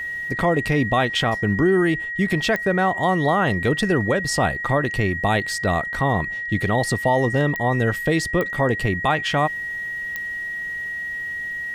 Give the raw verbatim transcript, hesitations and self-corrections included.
The Car Decay Bike Shop and Brewery, you can check them out online. Go to their website, car decay bikes dot com. You can also follow them on their Facebook, Car Decay Bike Shop.